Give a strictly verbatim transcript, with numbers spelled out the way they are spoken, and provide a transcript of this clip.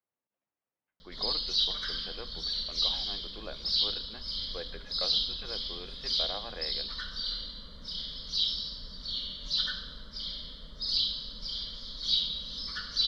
Kui korduskohtlemise lõpuks on kahe mängu tulemus võrdne, võetakse kasutusele võõrsil värava reegel.